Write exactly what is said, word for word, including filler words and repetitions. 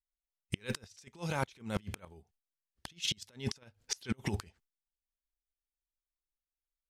Jedete s cyklohráčkem na výpravu. Příští stanice Středokluky.